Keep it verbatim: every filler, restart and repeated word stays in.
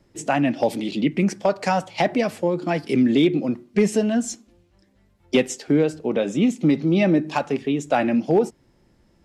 Jetzt deinen hoffentlich Lieblingspodcast Happy Erfolgreich im Leben und Business jetzt hörst oder siehst, mit mir, mit Patrick Ries, deinem Host.